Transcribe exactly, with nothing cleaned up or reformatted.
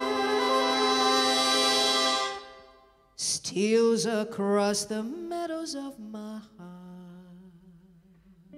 steals across the meadows of my heart.